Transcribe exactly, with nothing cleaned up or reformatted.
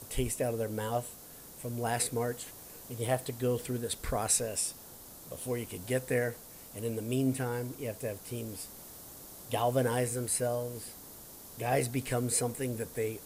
taste out of their mouth from last March, and you have to go through this process before you could get there. And in the meantime, you have to have teams galvanize themselves. Guys become something that they